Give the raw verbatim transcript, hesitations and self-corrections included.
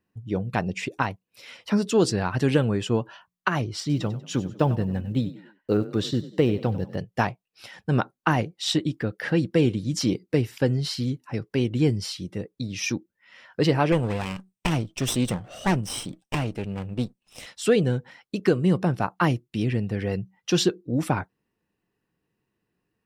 勇敢的去爱。像是作者啊，他就认为说，爱是一种主动的能力，而不是被动的等待。那么爱是一个可以被理解、被分析还有被练习的艺术。而且他认为啊，爱就是一种唤起爱的能力。所以呢，一个没有办法爱别人的人，就是无法